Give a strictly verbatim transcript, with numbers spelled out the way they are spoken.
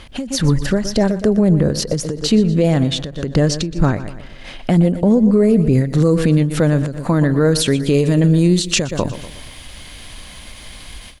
Heads were thrust out of the windows as the two vanished up the dusty pike, and an old graybeard loafing in front of the corner grocery gave an amused chuckle.